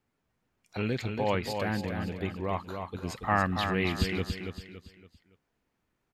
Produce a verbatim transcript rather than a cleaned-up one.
A little boy standing on a big rock with his arms raised looking.